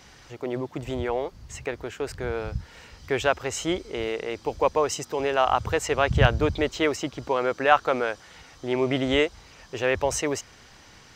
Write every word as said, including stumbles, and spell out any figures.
J'ai connu beaucoup de vignerons, c'est quelque chose que, que j'apprécie et, et pourquoi pas aussi se tourner là. Après, c'est vrai qu'il y a d'autres métiers aussi qui pourraient me plaire comme l'immobilier. J'avais pensé aussi